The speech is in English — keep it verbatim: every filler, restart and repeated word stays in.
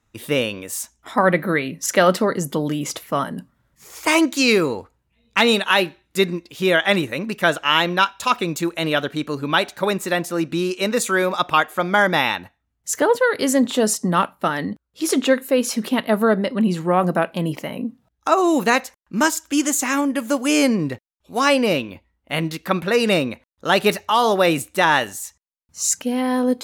things. Hard agree. Skeletor is the least fun. Thank you! I mean, I didn't hear anything because I'm not talking to any other people who might coincidentally be in this room apart from Merman. Skeletor isn't just not fun. He's a jerkface who can't ever admit when he's wrong about anything. Oh, that must be the sound of the wind, whining and complaining like it always does. Skeletor,